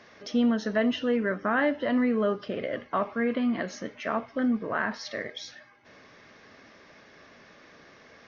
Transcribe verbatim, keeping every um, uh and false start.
The team was eventually revived and relocated, operating as the Joplin Blasters.